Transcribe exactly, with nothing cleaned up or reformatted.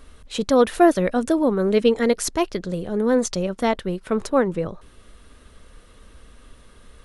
She told further of the woman leaving unexpectedly on Wednesday of that week from Thornville.